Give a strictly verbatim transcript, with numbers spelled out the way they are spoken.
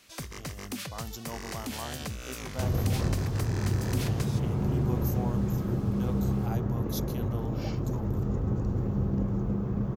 in Barnes and Noble online in paperback form, and in ebook form through Nook, iBooks, Kindle, and Kobo.